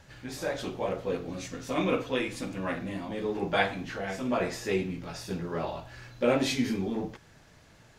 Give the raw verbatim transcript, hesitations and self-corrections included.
This is actually quite a playable instrument. So I'm going to play something right now. I made a little backing track, Somebody Save Me by Cinderella. But I'm just using the little